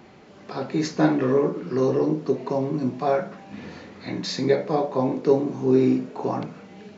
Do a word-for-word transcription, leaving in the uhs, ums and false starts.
Pakistan Road, Lorong Tukang Empat and Singapore Kwangtung Hui Kuan